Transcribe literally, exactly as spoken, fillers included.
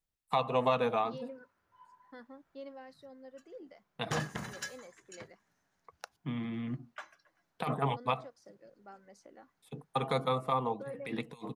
Kadro var herhalde. Yeni, hı hı, yeni versiyonları değil de en eskileri. Hmm. Tamam tamam. Onu çok seviyorum ben mesela. Süper Kakao falan oldu. Böyle... Birlikte olduk.